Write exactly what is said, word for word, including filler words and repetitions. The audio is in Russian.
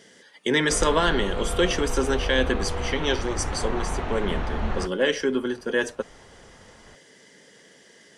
Иными словами, устойчивость означает обеспечение жизнеспособности планеты, позволяющей удовлетворять потребности